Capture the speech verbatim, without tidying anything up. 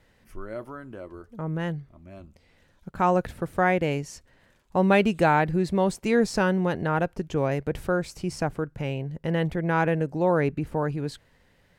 forever and ever. Amen. Amen. A Collect for Fridays. Almighty God, whose most dear Son went not up to joy, but first he suffered pain, and entered not into glory before he was